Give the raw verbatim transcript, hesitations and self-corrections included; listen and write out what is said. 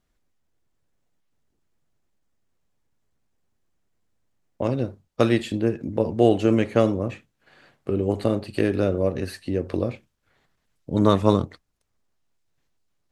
Aynen. Kale içinde bo- bolca mekan var. Böyle otantik evler var, eski yapılar. Onlar falan.